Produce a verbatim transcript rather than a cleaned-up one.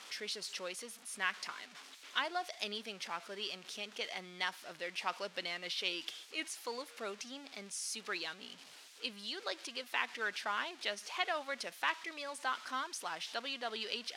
Trisha's Choices snack time. I love anything chocolatey and can't get enough of their chocolate banana shake. It's full of protein and super yummy. If you'd like to give Factor a try, just head over to factormeals.com slash WWHLP